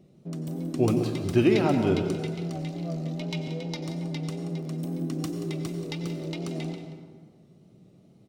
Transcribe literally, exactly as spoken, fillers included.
und Drehhandel.